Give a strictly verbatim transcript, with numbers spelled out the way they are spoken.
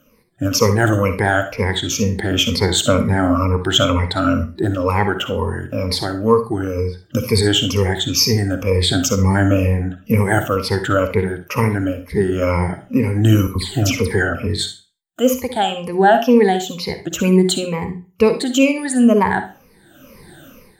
And so I never went back to actually seeing patients. I spent now one hundred percent of my time in the laboratory. And so I work with the physicians who are actually seeing the patients. And my main, you know, efforts are directed at trying to make the, uh, you know, new cancer therapies. This became the working relationship between the two men. Doctor June was in the lab,